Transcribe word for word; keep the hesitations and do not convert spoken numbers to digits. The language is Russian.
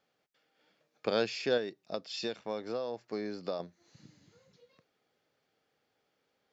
прощай от всех вокзалов поезда